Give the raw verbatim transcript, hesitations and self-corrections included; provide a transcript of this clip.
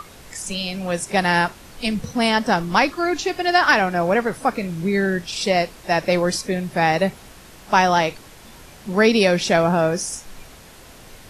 scene was gonna implant a microchip into that. I don't know, whatever fucking weird shit that they were spoon-fed by, like, radio show hosts.